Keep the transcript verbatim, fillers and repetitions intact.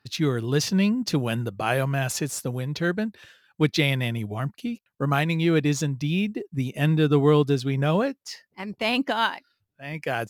that you are listening to When the Biomass Hits the Wind Turbine with Jay and Annie Warmke, reminding you it is indeed the end of the world as we know it. And thank God. Thank God.